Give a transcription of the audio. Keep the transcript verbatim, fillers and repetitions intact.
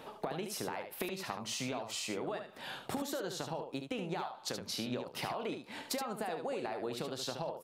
管理起来非常需要学问。铺设的时候一定要整齐有条理，这样在未来维修的时候